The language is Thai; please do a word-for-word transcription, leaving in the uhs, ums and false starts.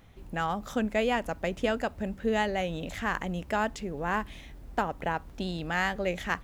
เนาะคนก็อยากจะไปเที่ยวกับเพื่อนๆอะไรอย่างงี้ค่ะอันนี้ก็ถือว่าตอบรับดีมากเลยค่ะ